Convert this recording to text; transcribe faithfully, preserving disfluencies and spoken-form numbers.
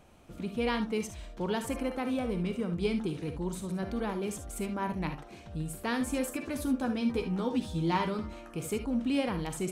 refrigerantes por la Secretaría de Medio Ambiente y Recursos Naturales, Semarnat, instancias que presuntamente no vigilaron que se cumplieran las